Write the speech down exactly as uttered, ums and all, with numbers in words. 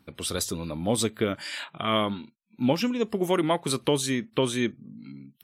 непосредствено на мозъка. А, можем ли да поговорим малко за този, този